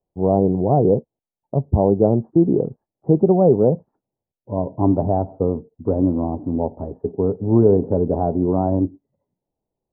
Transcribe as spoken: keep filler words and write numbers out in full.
Ryan Wyatt of Polygon Studios. Take it away, Rick. Well, on behalf of Brandon Ross and Walt Piecyk, we're really excited to have you, Ryan.